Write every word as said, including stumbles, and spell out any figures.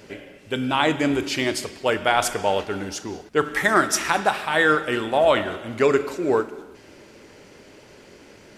denied them the chance to play basketball at their new school. Their parents had to hire a lawyer and go to court